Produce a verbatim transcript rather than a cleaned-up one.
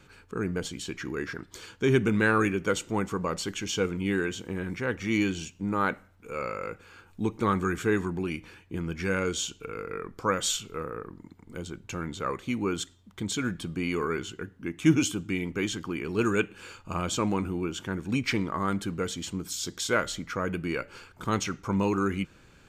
Very messy situation. They had been married at this point for about six or seven years, and Jack G is not uh, looked on very favorably in the jazz uh, press, uh, as it turns out. He was considered to be, or is accused of being, basically illiterate, uh, someone who was kind of leeching on to Bessie Smith's success. He tried to be a concert promoter. He